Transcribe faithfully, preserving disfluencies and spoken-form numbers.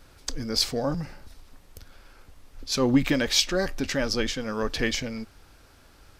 in this form. So we can extract the translation and rotation